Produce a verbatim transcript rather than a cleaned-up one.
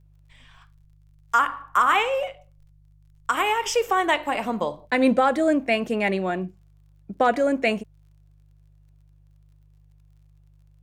I I I actually find that quite humble. I mean, Bob Dylan thanking anyone. Bob Dylan thanking